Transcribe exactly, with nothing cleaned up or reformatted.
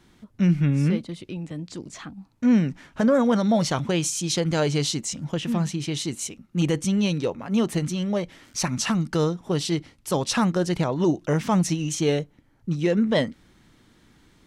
嗯哼，所以就去应征驻唱。嗯，很多人为了梦想会牺牲掉一些事情，或是放弃一些事情。嗯、你的经验有吗？你有曾经因为想唱歌，或者是走唱歌这条路而放弃一些你原本